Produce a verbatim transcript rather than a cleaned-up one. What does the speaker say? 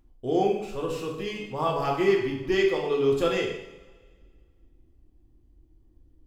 ওং সরস্বতী মহাভাগে বিদ্যে কমললোচনে।